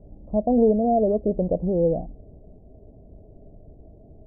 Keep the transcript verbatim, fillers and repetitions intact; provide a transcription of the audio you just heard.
เขาต้องรู้แน่เลยว่ากูเป็นกระเทยอ่ะ